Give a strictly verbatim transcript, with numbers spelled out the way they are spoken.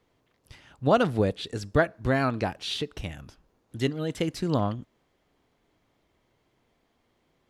One of which is Brett Brown got shit canned. Didn't really take too long.